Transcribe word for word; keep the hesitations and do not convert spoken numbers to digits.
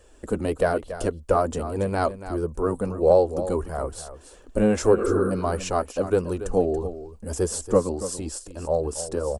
I could make out he kept dodging in and out through the broken wall of the goat-house, but in a short time my shot evidently told, as his struggles ceased and all was still.